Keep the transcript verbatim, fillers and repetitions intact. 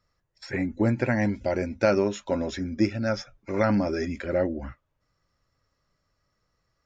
Se encuentran emparentados con los indígenas Rama de Nicaragua.